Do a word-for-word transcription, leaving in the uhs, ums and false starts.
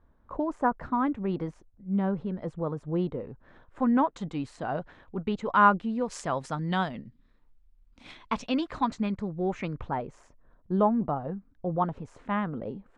Of course, our kind readers know him as well as we do, for not to do so would be to argue yourselves unknown. At any continental watering place, Longbow, or one of his family,